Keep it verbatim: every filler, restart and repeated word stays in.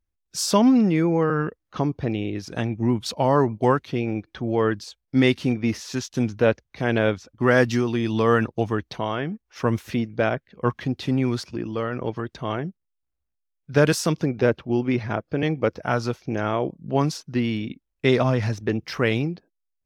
some newer companies and groups are working towards making these systems that kind of gradually learn over time from feedback or continuously learn over time. That is something that will be happening. But as of now, once the A I has been trained